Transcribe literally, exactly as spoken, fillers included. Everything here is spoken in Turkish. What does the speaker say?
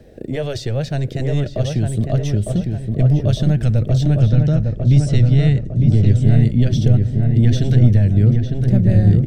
yavaş yavaş hani kendini yavaş yavaş aşıyorsun, hani kendini açıyorsun. açıyorsun. E bu aşana kadar, açana kadar da bir seviyeye geliyorsun. Yani yaşça yani yaşında ilerliyor. Yaşında ilerliyor.